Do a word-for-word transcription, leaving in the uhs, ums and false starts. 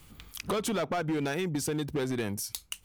Godswill Akpabio na him be Senate president.